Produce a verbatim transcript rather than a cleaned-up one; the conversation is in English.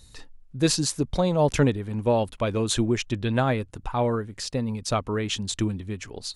This is the plain alternative involved by those who wish to deny it the power of extending its operations to individuals.